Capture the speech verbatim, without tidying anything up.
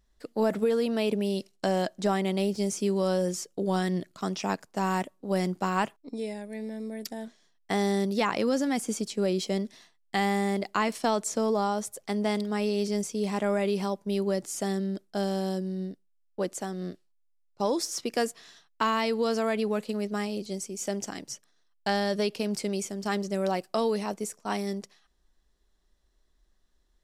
What really made me uh, join an agency was one contract that went bad. Yeah, I remember that. And yeah, it was a messy situation. And I felt so lost. And then my agency had already helped me with some um, with some posts because I was already working with my agency sometimes. Uh, they came to me sometimes and they were like, oh, we have this client.